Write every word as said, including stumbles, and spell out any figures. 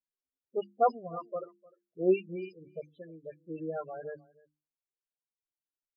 तो तब वहाँ पर कोई भी इंफेक्शन, बैक्टीरिया, वायरस